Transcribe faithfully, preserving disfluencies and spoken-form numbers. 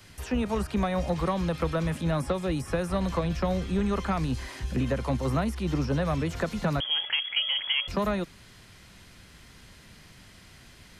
Mistrzynie Polski mają ogromne problemy finansowe i sezon kończą juniorkami. Liderką poznańskiej drużyny ma być kapitan. Wczoraj